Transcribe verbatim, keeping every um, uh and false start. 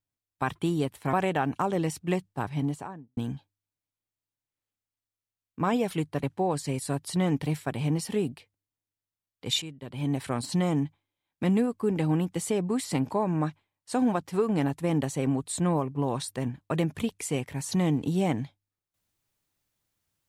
Partiet var redan alldeles blött av hennes andning. Maja flyttade på sig så att snön träffade hennes rygg. Det skyddade henne från snön, men nu kunde hon inte se bussen komma, så hon var tvungen att vända sig mot snålblåsten och den pricksäkra snön igen.